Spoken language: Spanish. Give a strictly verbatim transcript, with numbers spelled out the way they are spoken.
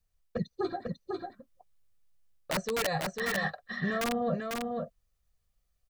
Basura, basura. No, no.